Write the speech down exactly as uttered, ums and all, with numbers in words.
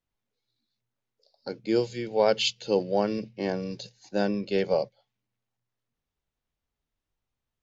Ogilvy watched till one and then gave up.